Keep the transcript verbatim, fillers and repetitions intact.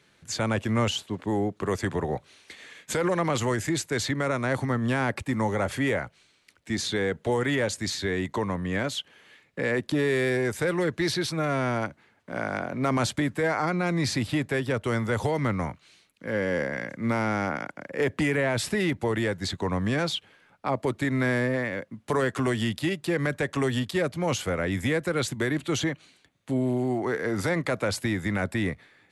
τις ανακοινώσεις του Πρωθυπουργού. Θέλω να μας βοηθήσετε σήμερα να έχουμε μια ακτινογραφία της ε, πορείας της ε, οικονομίας ε, και θέλω επίσης να, ε, να μας πείτε αν ανησυχείτε για το ενδεχόμενο ε, να επηρεαστεί η πορεία της οικονομίας από την ε, προεκλογική και μετεκλογική ατμόσφαιρα, ιδιαίτερα στην περίπτωση που ε, δεν καταστεί δυνατή